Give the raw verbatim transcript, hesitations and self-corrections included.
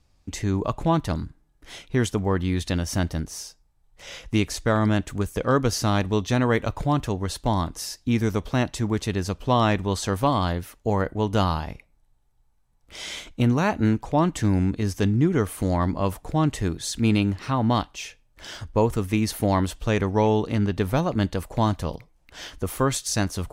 to a quantum. Here's the word used in a sentence. The experiment with the herbicide will generate a quantal response. Either the plant to which it is applied will survive, or it will die. In Latin, quantum is the neuter form of quantus, meaning how much. Both of these forms played a role in the development of quantal. The first sense of